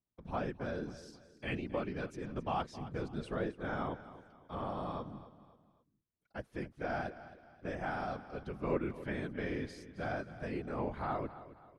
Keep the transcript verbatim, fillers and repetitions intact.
a pipe as anybody that's in the boxing business right now. Um, I think that they have a devoted fan base, that they know how